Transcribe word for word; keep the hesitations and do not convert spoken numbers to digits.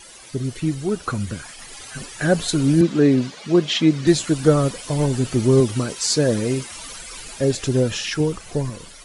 But if he would come back, how absolutely would she disregard all that the world might say as to their short quarrel?